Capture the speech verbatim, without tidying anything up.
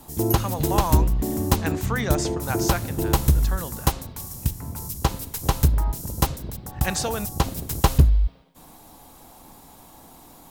come along and free us from that second death, eternal death. And so in